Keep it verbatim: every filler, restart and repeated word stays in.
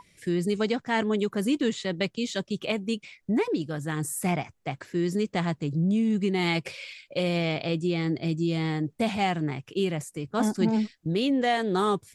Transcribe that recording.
főzni, vagy akár mondjuk az idősebbek is, akik eddig nem igazán szerettek főzni, tehát egy nyűgnek, egy ilyen, egy ilyen tehernek érezték azt, uh-huh. hogy minden nap